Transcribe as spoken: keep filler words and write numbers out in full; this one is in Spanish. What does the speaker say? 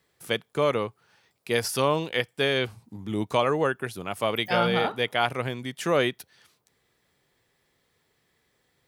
FedCutto, que son este blue collar workers de una fábrica de, de carros en Detroit.